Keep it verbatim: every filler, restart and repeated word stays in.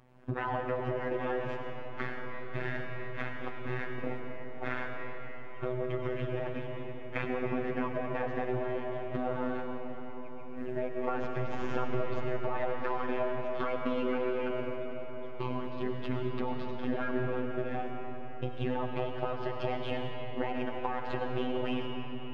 If you don't pay close attention, ready to box to the meat leaf.